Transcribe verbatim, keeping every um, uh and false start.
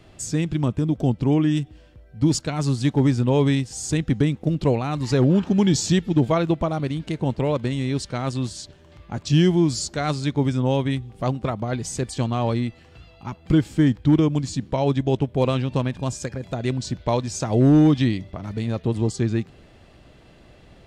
sempre mantendo o controle dos casos de covid dezenove, sempre bem controlados. É o único município do Vale do Paramirim que controla bem aí os casos ativos, casos de covid dezenove. Faz um trabalho excepcional aí a Prefeitura Municipal de Botuporã, juntamente com a Secretaria Municipal de Saúde. Parabéns a todos vocês aí